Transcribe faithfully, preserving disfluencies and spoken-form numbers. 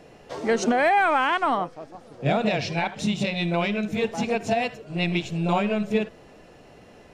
Ja, schnell, aber auch noch. Ja, und er schnappt sich eine neunundvierziger Zeit, nämlich neunundvierzig.